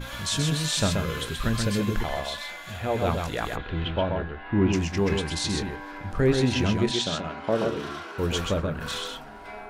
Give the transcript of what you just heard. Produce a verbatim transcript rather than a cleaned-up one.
As soon as the sun rose, the prince entered the palace and held out the apple to his father, who was rejoiced to see it, and praised his youngest son heartily for his cleverness.